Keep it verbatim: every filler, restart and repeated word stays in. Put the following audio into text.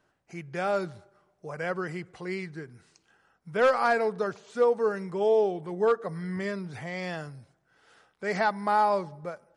He does whatever he pleases. Their idols are silver and gold, the work of men's hands. They have mouths, but